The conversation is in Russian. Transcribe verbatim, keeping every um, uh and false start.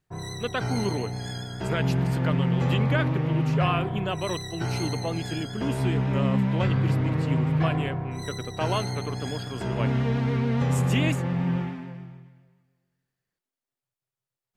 на такую роль. Значит, ты сэкономил в деньгах, ты получил, а и наоборот получил дополнительные плюсы э, в плане перспективы, в плане, как это, талант, который ты можешь развивать. Здесь